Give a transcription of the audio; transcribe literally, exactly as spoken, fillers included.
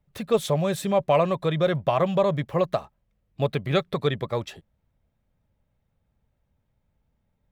ଆର୍ଥିକ ସମୟସୀମା ପାଳନ କରିବାରେ ବାରମ୍ବାର ବିଫଳତା ମୋତେ ବିରକ୍ତ କରିପକାଉଛି।